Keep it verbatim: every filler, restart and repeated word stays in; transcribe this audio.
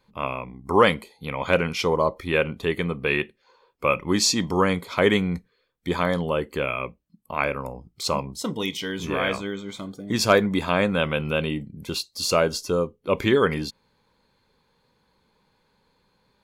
um, Brink, you know, hadn't showed up. He hadn't taken the bait. But we see Brink hiding behind, like, uh, I don't know, some... Some bleachers, yeah. risers or something. He's hiding behind them, and then he just decides to appear, and he's...